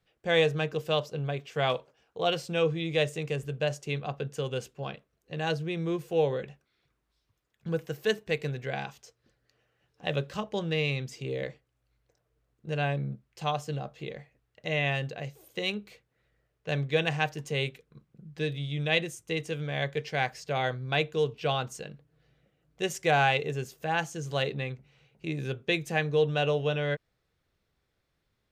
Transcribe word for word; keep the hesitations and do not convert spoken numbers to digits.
Perry has Michael Phelps and Mike Trout. Let us know who you guys think has the best team up until this point. And as we move forward with the fifth pick in the draft, I have a couple names here that I'm tossing up here. And I think that I'm going to have to take the United States of America track star, Michael Johnson. This guy is as fast as lightning. He's a big-time gold medal winner